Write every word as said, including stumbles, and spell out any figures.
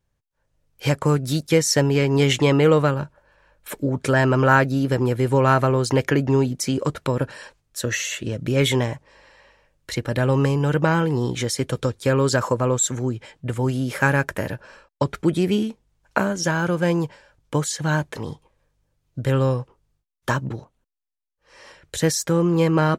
Jako dítě jsem je něžně milovala. V útlém mládí ve mně vyvolávalo zneklidňující odpor, což je běžné. Připadalo mi normální, že si toto tělo zachovalo svůj dvojí charakter, odpudivý a zároveň posvátný. Bylo tabu. Přesto mě má